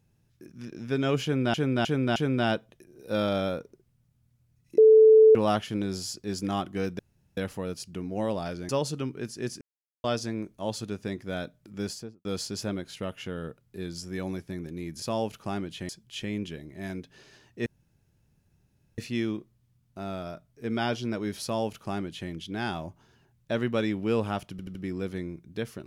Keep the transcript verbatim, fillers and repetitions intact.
the notion that that that uh, action is is not good, therefore it's demoralizing. It's also de- it's it's demoralizing also to think that this the systemic structure is the only thing that needs solved climate change changing. And if if you uh, imagine that we've solved climate change now, everybody will have to be living differently.